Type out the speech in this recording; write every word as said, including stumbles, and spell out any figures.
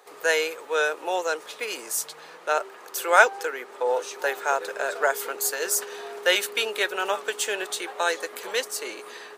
They were more than pleased that throughout the report they've had uh, references. They've been given an opportunity by the committee